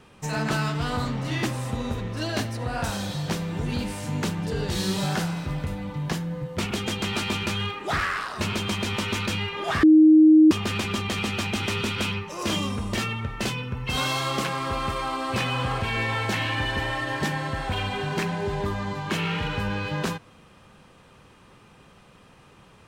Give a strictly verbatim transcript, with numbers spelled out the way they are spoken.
Ça m'a rendu fou de toi, oui fou de toi. Waouh, waouh.